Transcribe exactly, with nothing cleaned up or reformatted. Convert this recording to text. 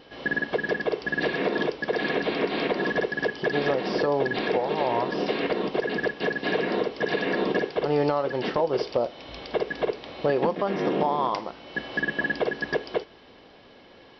He was like so boss. I don't even know how to control this, but... Wait, what button's the bomb?